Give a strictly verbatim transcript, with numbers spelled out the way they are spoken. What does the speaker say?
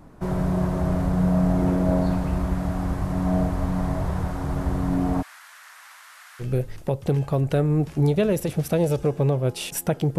Pod tym kątem niewiele jesteśmy w stanie zaproponować z takim